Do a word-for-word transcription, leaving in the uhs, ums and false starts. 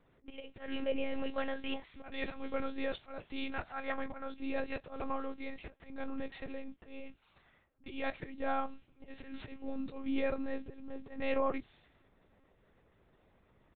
Director, bienvenida y muy buenos días. Mariela, muy buenos días para ti. Natalia, muy buenos días. Y a toda la amable audiencia, tengan un excelente día, que ya es el segundo viernes del mes de enero.